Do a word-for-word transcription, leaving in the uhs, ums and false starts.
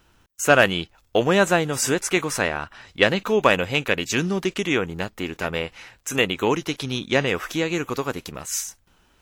さらに、母屋材の据え付け誤差や屋根勾配の変化に順応できるようになっているため、常に合理的に屋根を吹き上げることができます。